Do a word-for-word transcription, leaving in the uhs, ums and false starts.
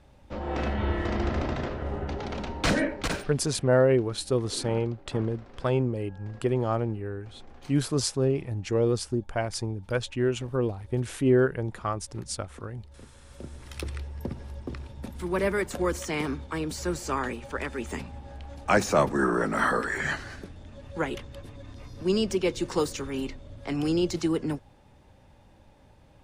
Princess Mary was still the same timid, plain maiden, getting on in years, uselessly and joylessly passing the best years of her life in fear and constant suffering. For whatever it's worth, Sam, I am so sorry for everything. I thought we were in a hurry. Right. We need to get you close to Reed, and we need to do it in a